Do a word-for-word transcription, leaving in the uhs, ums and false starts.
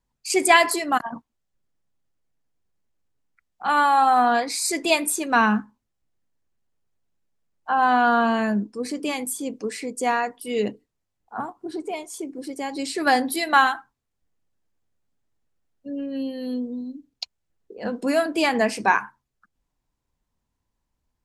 是家具吗？啊，是电器吗？啊，不是电器，不是家具。啊，不是电器，不是家具，是文具吗？嗯，呃，不用电的是吧？